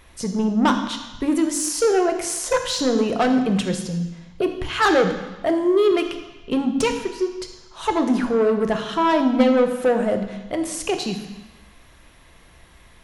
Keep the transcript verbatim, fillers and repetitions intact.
It did me much, because it was so exceptionally uninteresting. A pallid, anemic, indefinite hobbledehoy with a high, narrow forehead and sketchy